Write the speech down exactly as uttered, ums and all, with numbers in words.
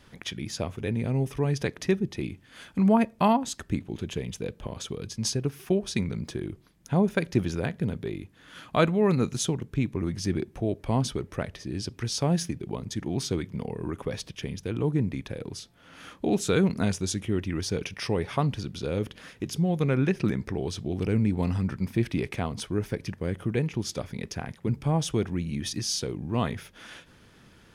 actually suffered any unauthorized activity? And why ask people to change their passwords instead of forcing them to? How effective is that going to be? I'd warn that the sort of people who exhibit poor password practices are precisely the ones who'd also ignore a request to change their login details. Also, as the security researcher Troy Hunt has observed, it's more than a little implausible that only one hundred fifty accounts were affected by a credential stuffing attack when password reuse is so rife.